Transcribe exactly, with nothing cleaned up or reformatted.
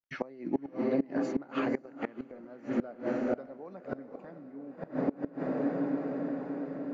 شويه يقولوا قدامي اسماء حاجات غريبه نازله، ده انا بقول لك من كام يوم